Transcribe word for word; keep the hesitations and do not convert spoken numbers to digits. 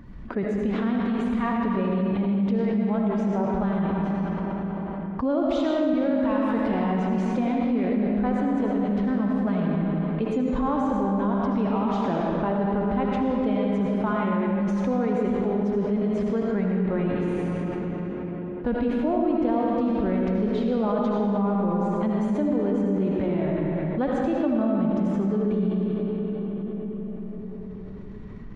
secrets behind these captivating and enduring wonders of our planet. Globe showing Europe, Africa, as we stand here in the presence of an eternal flame, it's impossible not to be awestruck by the perpetual dance of fire and the stories it holds within its flickering embrace. But before we delve deeper into the geological marvels and the symbolism they bear, let's take a moment to salute